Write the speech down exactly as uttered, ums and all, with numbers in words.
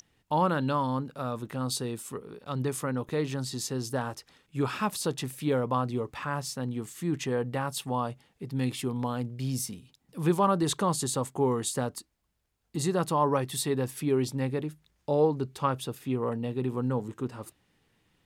On and on, uh, we can say for, on different occasions, he says that you have such a fear about your past and your future, that's why it makes your mind busy. We want to discuss this, of course, that is it at all right to say that fear is negative? All the types of fear are negative, or no, we could have